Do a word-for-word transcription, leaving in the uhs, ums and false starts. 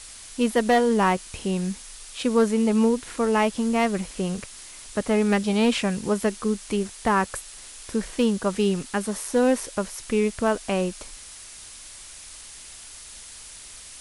Isabel liked him. She was in the mood for liking everything, but her imagination was a good deal taxed to think of him as a source of spiritual aid.